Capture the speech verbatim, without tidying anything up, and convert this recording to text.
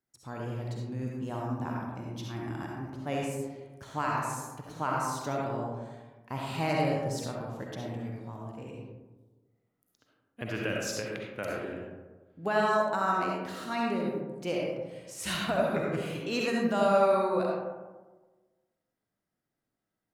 This party had to move beyond that in China and place class, the class struggle, ahead of the struggle for gender equality. And did that stick, that idea? Well, um, it kind of did. So even though